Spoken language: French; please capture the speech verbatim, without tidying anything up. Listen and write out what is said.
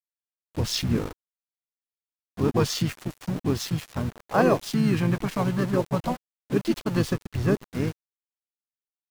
aussi, euh, aussi foufou, aussi fin. Alors, si je n'ai pas changé d'avis entre temps, le titre de cet épisode est